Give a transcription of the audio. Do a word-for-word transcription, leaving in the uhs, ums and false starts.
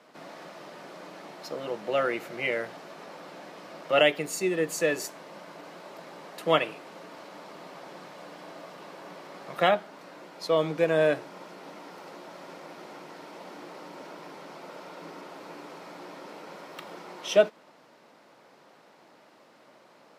It's a little blurry from here. But I can see that it says twenty. Okay? So I'm going to shut